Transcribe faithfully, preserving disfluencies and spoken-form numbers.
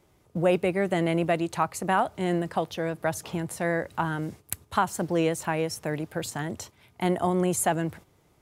way bigger than anybody talks about in the culture of breast cancer, um, possibly as high as thirty percent, and only seven